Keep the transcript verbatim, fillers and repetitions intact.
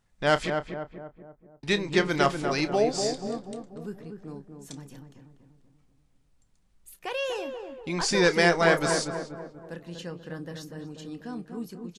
Now, if you didn't give enough labels, you can see that MATLAB is